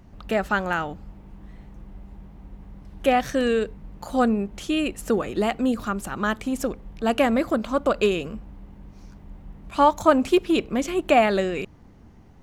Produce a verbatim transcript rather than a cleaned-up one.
แกฟังเราแกคือคนที่สวยและมีความสามารถที่สุดและแกไม่ควรโทษตัวเองเพราะคนที่ผิดไม่ใช่แกเลย